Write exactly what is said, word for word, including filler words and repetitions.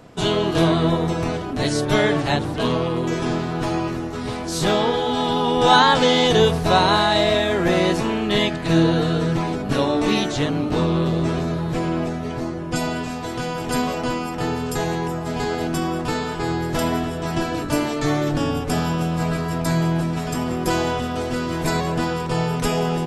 Alone, this bird had flown. So I lit a fire, isn't it good, Norwegian wood?